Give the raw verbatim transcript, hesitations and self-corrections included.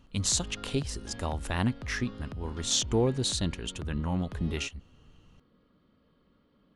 In such cases, galvanic treatment will restore the centers to their normal condition.